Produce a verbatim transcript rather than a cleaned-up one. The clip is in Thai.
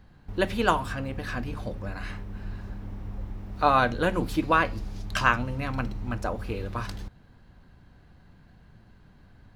และพี่ลองครั้งนี้เป็นครั้งที่หกแล้วนะเออแล้วหนูคิดว่าอีกครั้งนึงเนี่ยมันมันจะโอเคหรือเปล่า